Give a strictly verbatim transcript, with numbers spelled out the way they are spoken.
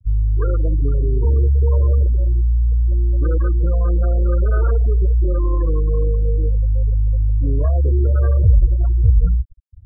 You are the love.